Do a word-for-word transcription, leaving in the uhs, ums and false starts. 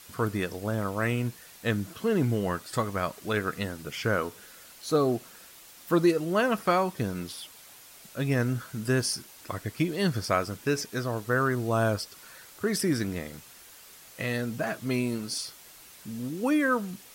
for the Atlanta Reign, and plenty more to talk about later in the show. So, for the Atlanta Falcons, again, this, like I keep emphasizing, this is our very last preseason game. And that means we're